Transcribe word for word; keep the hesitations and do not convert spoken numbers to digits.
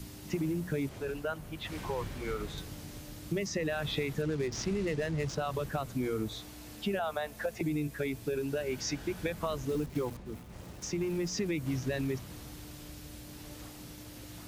T V'nin kayıtlarından hiç mi korkmuyoruz? Mesela şeytanı ve sini neden hesaba katmıyoruz? Ki rağmen T V'nin kayıtlarında eksiklik ve fazlalık yoktur. Silinmesi ve gizlenmesi